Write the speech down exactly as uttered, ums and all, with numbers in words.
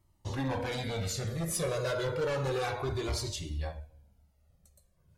Nel suo primo periodo di servizio la nave operò nelle acque della Sicilia.